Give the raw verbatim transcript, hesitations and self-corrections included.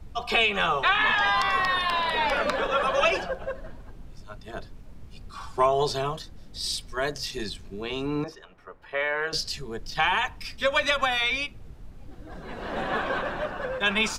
Volcano. Hey! Wait! He's not dead. He crawls out, spreads his wings, and prepares to attack. Yeah, wait, yeah, wait. Then he